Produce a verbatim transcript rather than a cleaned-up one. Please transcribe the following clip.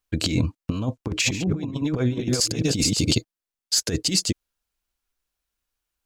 Но почему бы не поверить статистике? Статистика